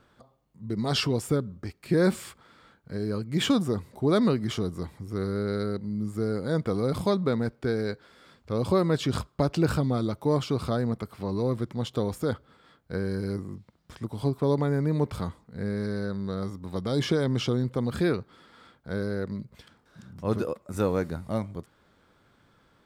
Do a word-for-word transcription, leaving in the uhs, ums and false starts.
במה שהוא עושה בכיף, ירגישו את זה, כולם ירגישו את זה. זה, זה, אין, אתה לא יכול באמת, אתה לא יכול באמת שאכפת לך מהלקוח שלך, אם אתה כבר לא אוהב את מה שאתה עושה. לקוחות כבר לא מעניינים אותך. אז בוודאי שהם משלמים את המחיר. עוד, זהו רגע.